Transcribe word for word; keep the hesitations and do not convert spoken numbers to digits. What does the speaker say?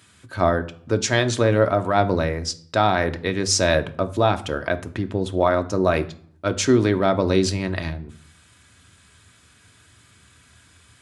Descartes, the translator of Rabelais, died, it is said, of laughter at the people's wild delight, a truly Rabelaisian end.